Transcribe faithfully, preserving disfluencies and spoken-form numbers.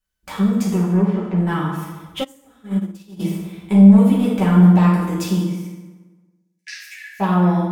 tongue to the roof of the mouth, just behind the teeth, and moving it down the back of the teeth. Vowel.